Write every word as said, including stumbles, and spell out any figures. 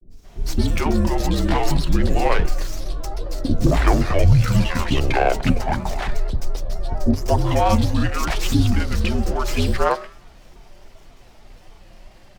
Still goes as we like. Careful users adopt quickly. For cloud readers to spin into Forge's track,